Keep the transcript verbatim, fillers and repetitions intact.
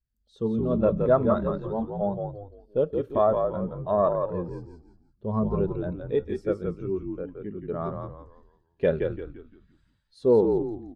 So we know that gamma is one point three five and R is two hundred eighty-seven joules per kilogram Kelvin. So